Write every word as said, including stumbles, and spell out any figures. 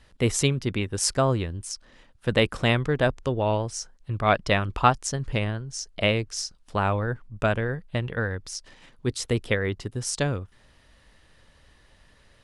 They seemed to be the scullions, for they clambered up the walls and brought down pots and pans, eggs, flour, butter, and herbs, which they carried to the stove.